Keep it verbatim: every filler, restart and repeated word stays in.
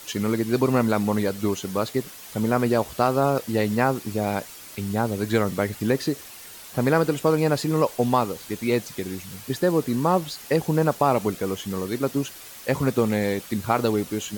σύνολο, γιατί δεν μπορούμε να μιλάμε μόνο για ντου σε μπάσκετ. Θα μιλάμε για οχτάδα, για εννιά, για εννιάδα, δεν ξέρω αν υπάρχει αυτή η λέξη. Θα μιλάμε τέλος πάντων για ένα σύνολο ομάδας, γιατί έτσι κερδίζουμε. Πιστεύω ότι οι Mavs έχουν ένα πάρα πολύ καλό σύνολο δίπλα τους. Έχουν τον ε, Tim Hardaway, ο οποίος είναι